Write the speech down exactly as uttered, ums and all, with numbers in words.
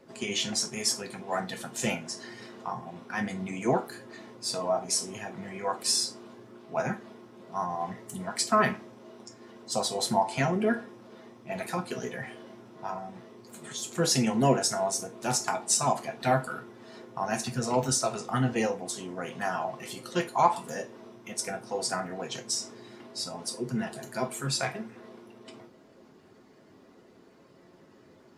locations, so basically can run different things. Um, I'm in New York, so obviously you have New York's weather, um, New York's time. It's also a small calendar and a calculator. Um, first thing you'll notice now is the desktop itself got darker. Uh, that's because all this stuff is unavailable to you right now. If you click off of it, it's going to close down your widgets. So let's open that back up for a second.